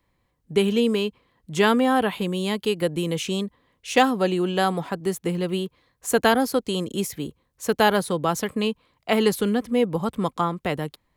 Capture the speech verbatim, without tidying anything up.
دہلی میں جامعہ رحیمیہ کے گدی نشین شاہ ولی اللہ محدث دہلوی ستارہ سو تین عیسوی ستارہ سو باسٹھ نے اہل سنت میں بہت مقام پیدا کیا۔